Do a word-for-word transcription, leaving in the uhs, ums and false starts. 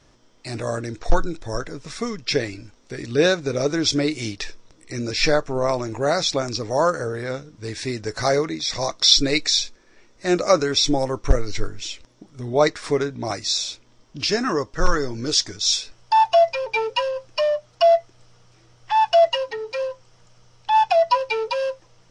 and are an important part of the food chain. They live that others may eat. In the chaparral and grasslands of our area, they feed the coyotes, hawks, snakes, and other smaller predators. The white-footed mice. Genera Periomiscus